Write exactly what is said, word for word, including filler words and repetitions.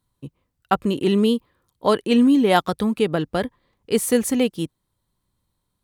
اپنی علمی اور علمی لیاقتوں کے بل پر اس سلسلے کی